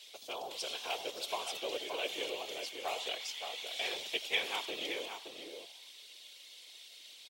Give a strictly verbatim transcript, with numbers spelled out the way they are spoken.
films and have the responsibility that I do on these projects, and it can happen to you.